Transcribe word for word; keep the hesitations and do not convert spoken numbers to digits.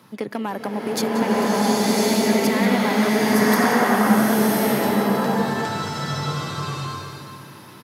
இருக்க மறக்காம போய் செக் பண்ணுங்க. என்னோட சேனலை மறக்காம சப்ஸ்கிரைப் பண்ணுங்க.